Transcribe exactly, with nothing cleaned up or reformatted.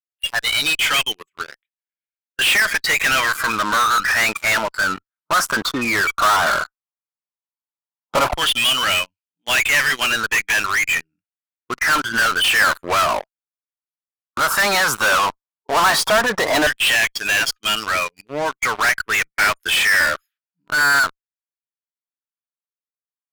had any trouble with Rick. The sheriff had taken over from the murdered Hank Hamilton less than two years prior. But of course Monroe, like everyone in the Big Bend region, would come to know the sheriff well. The thing is, though, when I started to interject and ask Monroe more directly about the sheriff, uh,